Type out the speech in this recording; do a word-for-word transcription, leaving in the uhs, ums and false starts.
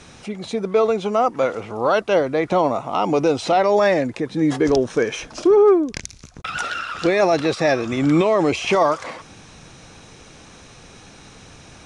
If you can see the buildings or not, but it's right there, Daytona. I'm within sight of land catching these big old fish. Woo-hoo. Well, I just had an enormous shark